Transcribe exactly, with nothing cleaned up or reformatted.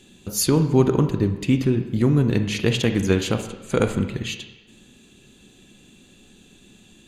Die Station wurde unter dem Titel "Jungen in schlechter Gesellschaft" veröffentlicht.